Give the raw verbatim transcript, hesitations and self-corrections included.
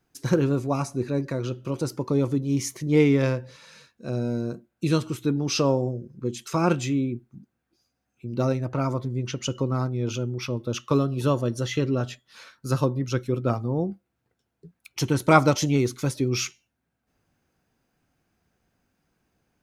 stary we własnych rękach, że proces pokojowy nie istnieje i w związku z tym muszą być twardzi, im dalej na prawo, tym większe przekonanie, że muszą też kolonizować, zasiedlać zachodni brzeg Jordanu. Czy to jest prawda, czy nie, jest kwestią już